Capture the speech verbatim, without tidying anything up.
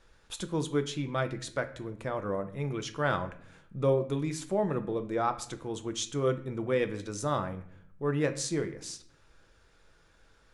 obstacles which he might expect to encounter on English ground, though the least formidable of the obstacles which stood in the way of his design were yet serious.